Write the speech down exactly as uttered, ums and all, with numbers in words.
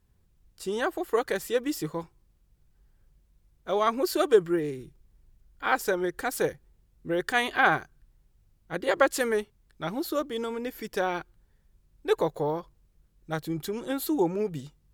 Kyiniiɛ foforɔ kɛseɛ bi si hɔ. Ɛwɔ ahosuo bebree a sɛ meka sɛ merekan a adeɛ bɛkye me. N'ahosuo binom ne fitaa, ne kɔkɔɔ, na tuntum nso wɔ mu bi.